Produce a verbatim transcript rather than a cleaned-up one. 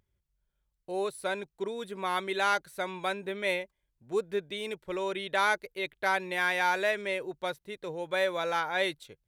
ओ SunCruz मामिलाक सम्बन्धमे बुधदिन फ्लोरिडाक एकटा न्यायालयमे उपस्थित होबयवला अछि।